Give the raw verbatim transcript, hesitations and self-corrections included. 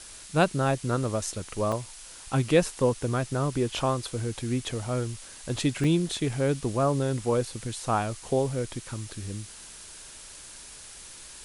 That night none of us slept well. Our guest thought there might now be a chance for her to reach her home, and she dreamed she heard the well-known voice of her sire call her to come to him.